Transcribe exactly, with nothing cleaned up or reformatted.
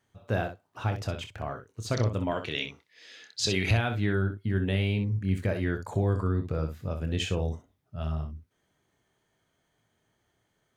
that high touch part. Let's talk about the marketing. So you have your your name, you've got your core group of, of initial um,